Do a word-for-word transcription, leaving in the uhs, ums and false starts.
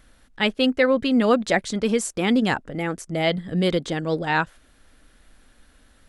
"I think there will be no objection to his standing up," announced Ned, amid a general laugh.